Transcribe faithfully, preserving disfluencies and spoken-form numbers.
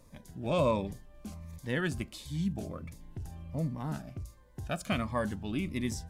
Whoa, there is the keyboard. Oh my, that's kind of hard to believe. It is